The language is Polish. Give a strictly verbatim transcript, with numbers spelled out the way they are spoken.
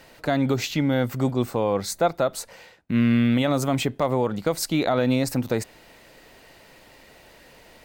Gościmy w Google for Startups. Ja nazywam się Paweł Orlikowski, ale nie jestem tutaj